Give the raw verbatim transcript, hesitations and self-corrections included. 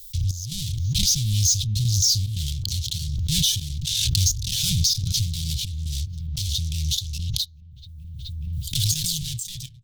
pixelmäßig und positionieren auf deinem Bildschirm, dass die Hand von deiner Figur auf den Gegenstand liegt. Du hast jetzt schon erzählt,